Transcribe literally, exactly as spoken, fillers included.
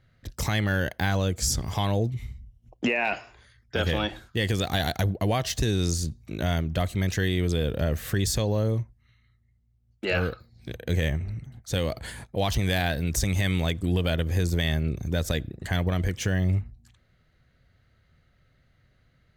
climber Alex Honnold? Yeah, definitely. Okay. Yeah, because I, I I watched his um, documentary. Was it uh, Free Solo? Yeah. Or, okay. So uh, watching that and seeing him like live out of his van, that's like kind of what I'm picturing.